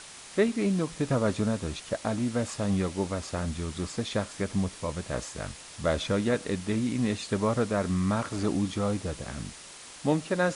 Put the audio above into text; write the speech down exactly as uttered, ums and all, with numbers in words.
وی به این نکته توجه نداشت که علی و سانیاگو و سنجوزو سه شخصیت متفاوت هستند و شاید عده‌ای این اشتباه را در مغز او جای داده‌اند. ممکن است